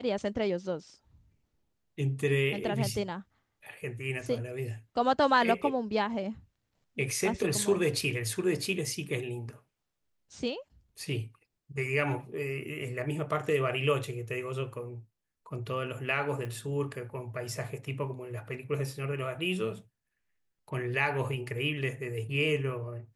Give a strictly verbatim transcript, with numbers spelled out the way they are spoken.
harías entre ellos dos? Entre Entre vis- Argentina. Argentina toda Sí. la vida. ¿Cómo tomarlo Eh, como eh, un viaje? excepto Así el sur como, de Chile. El sur de Chile sí que es lindo. ¿sí? Sí, de- digamos, eh, es la misma parte de Bariloche que te digo yo, con, con todos los lagos del sur, que, con paisajes tipo como en las películas del Señor de los Anillos, con lagos increíbles de deshielo.